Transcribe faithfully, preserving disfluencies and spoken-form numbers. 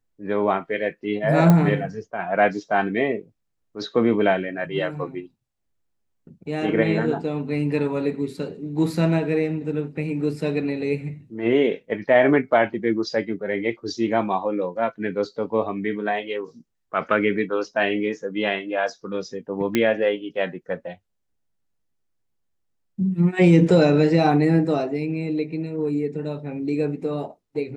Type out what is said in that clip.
जो वहां पे रहती है हाँ हाँ अपने राजस्थान राजस्थान में, उसको भी बुला लेना, हाँ रिया को हाँ। भी। यार ठीक मैं ये रहेगा ना। सोच रहा हूँ कहीं घर वाले गुस्सा गुस्सा ना करें, मतलब कहीं गुस्सा करने लगे। नहीं, रिटायरमेंट पार्टी पे गुस्सा क्यों करेंगे, खुशी का माहौल होगा, अपने दोस्तों को हम भी बुलाएंगे, पापा के भी दोस्त आएंगे, सभी आएंगे आस पड़ोस से, तो वो भी आ जाएगी, क्या दिक्कत है। हाँ ये तो है, वैसे आने में तो आ जाएंगे लेकिन वो ये थोड़ा फैमिली का भी तो देखना